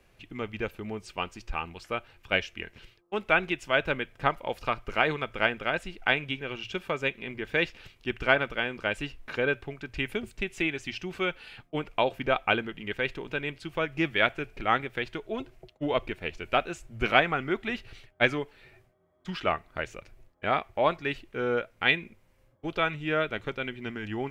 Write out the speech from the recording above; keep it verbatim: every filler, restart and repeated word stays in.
immer wieder fünfundzwanzig Tarnmuster freispielen. Und dann geht es weiter mit Kampfauftrag dreihundertdreiunddreißig, ein gegnerisches Schiff versenken im Gefecht, gibt dreihundertdreiunddreißig Creditpunkte, T fünf, T zehn ist die Stufe und auch wieder alle möglichen Gefechte unternehmen Zufall, gewertet, Clan-Gefechte und Koop-Gefechte. Das ist dreimal möglich, also zuschlagen heißt das. Ja, ordentlich äh, einbuttern hier, dann könnt ihr nämlich eine Million